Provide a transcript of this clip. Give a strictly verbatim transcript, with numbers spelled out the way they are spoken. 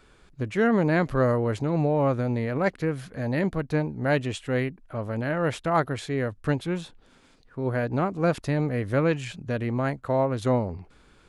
The German emperor was no more than the elective and impotent magistrate of an aristocracy of princes who had not left him a village that he might call his own.